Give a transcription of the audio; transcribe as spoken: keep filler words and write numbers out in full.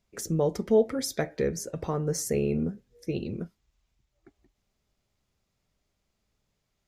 multiple perspectives upon the same theme.